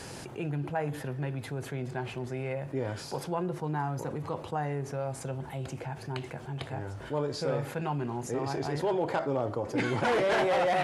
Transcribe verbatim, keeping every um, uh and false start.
England played sort of maybe two or three internationals a year. Yes. What's wonderful now is that we've got players who are sort of on eighty caps, ninety caps, one hundred caps. Yeah. Well, it's so uh, phenomenal. So it's, it's, I, it's I, one more cap than I've got anyway. yeah, yeah,